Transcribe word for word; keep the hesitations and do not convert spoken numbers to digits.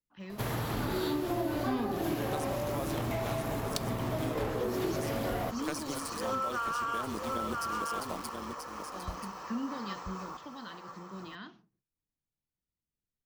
배우. Das macht quasi auch den ganzen Festival zusammen, weil welche Bärme, die werden mitsingen, das ausmachen, die werden mitsingen, das ausmachen. 어, 등- 등본이야, 등본. 초반 아니고 등본이야.